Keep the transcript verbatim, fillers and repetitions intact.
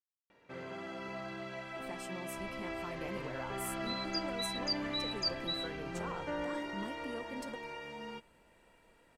Professionals you can't find anywhere else, including those who are actively looking for a new job, but might be open to the